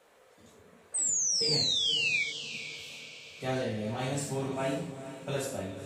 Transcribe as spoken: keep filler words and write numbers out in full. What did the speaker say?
ठीक है, क्या जाएगा minus four pi plus pi